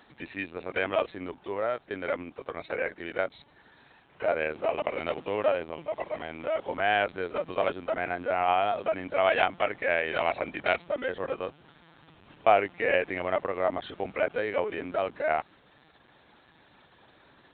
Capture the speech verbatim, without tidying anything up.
vint-i-sis de setembre al cinc d'octubre tindrem tota una sèrie d'activitats que des del Departament de Cultura, des del Departament de Comerç, des de tot l'Ajuntament en general, el tenim treballant perquè, i de les entitats també, sobretot, perquè tinguem una programació completa i gaudim del que